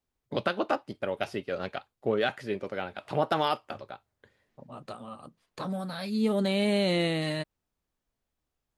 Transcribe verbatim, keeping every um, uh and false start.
ごたごたって言ったらおかしいけど、なんか、こういうアクシデントとかなんかたまたまあったとか。たまたまあったもないよね。